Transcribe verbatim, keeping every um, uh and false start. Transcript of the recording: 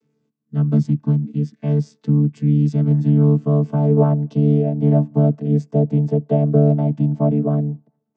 Number sequence is S two three seven zero four five one K and date of birth is thirteenth September nineteen forty-one.